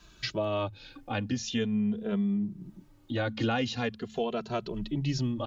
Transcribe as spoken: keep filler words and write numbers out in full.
war, ein bisschen ähm, ja, Gleichheit gefordert hat. Und in diesem